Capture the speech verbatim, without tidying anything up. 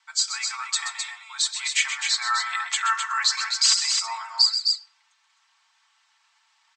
Its legal attendee was future Missouri interim President Steve Owens.